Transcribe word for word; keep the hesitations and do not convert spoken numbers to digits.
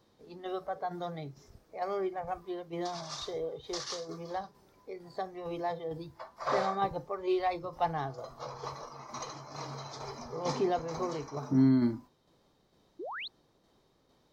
Il ne veut pas t'en donner. Et alors il a rempli le bidon chez, chez celui-là. Et descendu au village et a dit, c'est maman que portera il copanado. Donc il avait volé quoi. Mm.